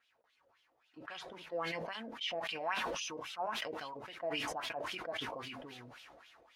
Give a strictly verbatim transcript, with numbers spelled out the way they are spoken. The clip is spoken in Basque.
Ikasturte honetan, txokeoa, surfoa eta urpeko gehitza tropikoak iko ditugu.